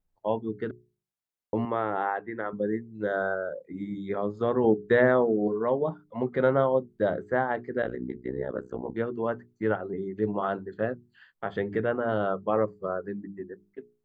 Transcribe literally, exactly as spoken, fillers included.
صحابي وكده، هم قاعدين عمالين آه، يهزروا وبتاع ونروح. ممكن انا اقعد ساعة كده الم الدنيا، بس هم بياخدوا وقت كتير على يلموا عني، فاهم؟ عشان كده انا بعرف الم الدنيا كده.